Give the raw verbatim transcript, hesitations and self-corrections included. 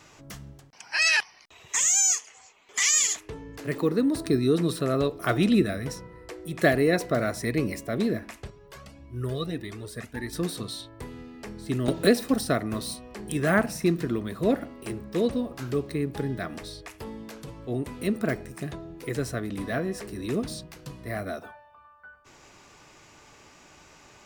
Recordemos que Dios nos ha dado habilidades y tareas para hacer en esta vida. No debemos ser perezosos, sino esforzarnos y dar siempre lo mejor en todo lo que emprendamos. Pon en práctica esas habilidades que Dios te ha dado.